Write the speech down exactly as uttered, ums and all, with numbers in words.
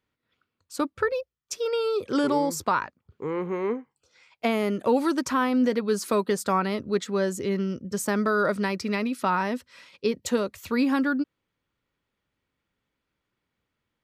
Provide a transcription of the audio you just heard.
So a pretty teeny little mm. spot. Mm-hmm. And over the time that it was focused on it, which was in December of nineteen ninety-five, it took three hundred